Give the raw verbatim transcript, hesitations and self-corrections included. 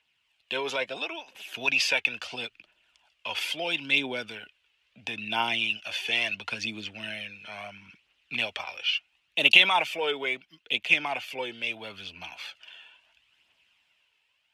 there was like a little forty second clip of Floyd Mayweather denying a fan because he was wearing um, nail polish, and it came out of Floyd Way. It came out of Floyd Mayweather's mouth.